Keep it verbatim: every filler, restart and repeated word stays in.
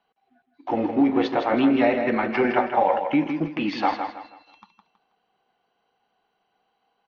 con cui questa famiglia ebbe maggiori rapporti fu Pisa.